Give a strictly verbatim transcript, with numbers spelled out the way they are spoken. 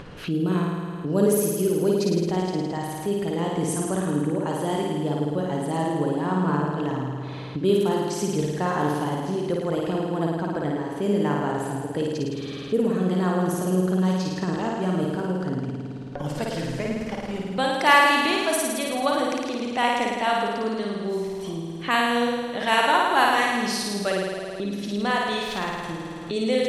fima wani sigir wancan litacin ta sai kalate sambar hando a zari iya bakwai a zari wa ya mara kula bai fa sigir ka alfaji da burakan wani kamfana na sai ni labarin san kai ce irin hangana wani sanu kan haci kan rabiya mai kano kan ne en fait le vingt-quatre bankari bai fa sigir wani kike litacin ta bato din gofti har raba kwara ni subal in fima bai fati in